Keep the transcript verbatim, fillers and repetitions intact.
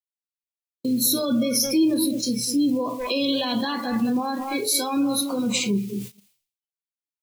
Il suo destino successivo e la data di morte sono sconosciuti.